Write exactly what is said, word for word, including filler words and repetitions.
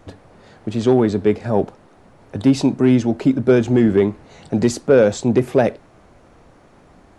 which is always a big help. A decent breeze will keep the birds moving and disperse and deflect